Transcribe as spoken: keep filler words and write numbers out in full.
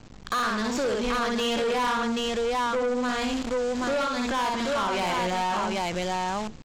อ่านหนังสือพิมพ์วันนี้หรือยังวันนี้หรือยังรู้ไหมรู้ไหมเรื่องนั้นกลายเป็นข่าวใหญ่ไปแล้วข่าวใหญ่ไปแล้ว